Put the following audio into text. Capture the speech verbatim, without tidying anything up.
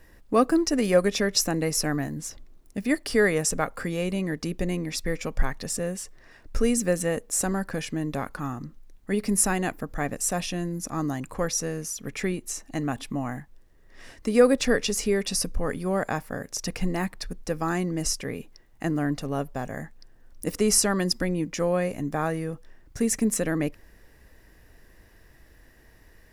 Welcome to the Yoga Church Sunday Sermons. If you're curious about creating or deepening your spiritual practices, please visit summer cushman dot com, where you can sign up for private sessions, online courses, retreats, and much more. The Yoga Church is here to support your efforts to connect with divine mystery and learn to love better. If these sermons bring you joy and value, please consider making